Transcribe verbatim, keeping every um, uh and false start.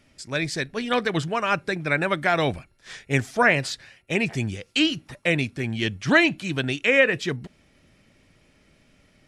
Lenny said, well, you know, there was one odd thing that I never got over. In France, anything you eat, anything you drink, even the air that you